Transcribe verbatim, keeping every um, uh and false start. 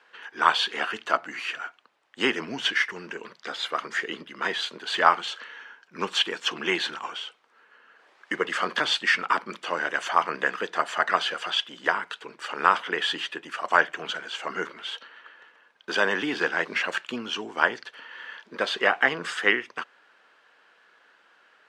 las er Ritterbücher. Jede Mußestunde, und das waren für ihn die meisten des Jahres, nutzte er zum Lesen aus. Über die fantastischen Abenteuer der fahrenden Ritter vergaß er fast die Jagd und vernachlässigte die Verwaltung seines Vermögens. Seine Leseleidenschaft ging so weit, dass er ein Feld nach